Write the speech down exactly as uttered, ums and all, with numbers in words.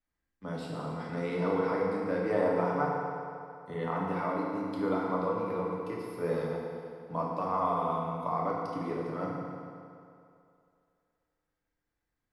ماشي يا عم، احنا ايه اول حاجه بنبدا بيها هي اللحمه. إيه، عندي حوالي اتنين كيلو لحمه ضاني كده من الكتف، آه، مقطعه مكعبات كبيره، تمام.